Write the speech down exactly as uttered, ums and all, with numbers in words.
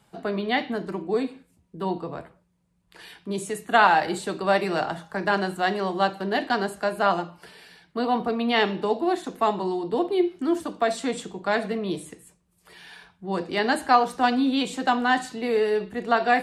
поменять на другой договор. Мне сестра еще говорила, когда она звонила в Латвэнерго, она сказала: мы вам поменяем договор, чтобы вам было удобнее, ну, чтобы по счетчику каждый месяц. Вот, и она сказала, что они ей еще там начали предлагать